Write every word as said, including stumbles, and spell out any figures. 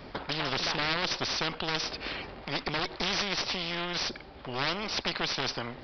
These are the smallest, the simplest, the easiest to use one speaker system